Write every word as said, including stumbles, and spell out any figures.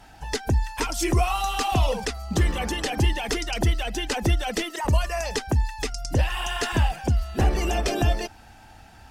How she roll? Ginger, ginger, ginger, ginger, ginger, ginger, ginger, ginger body. Yeah.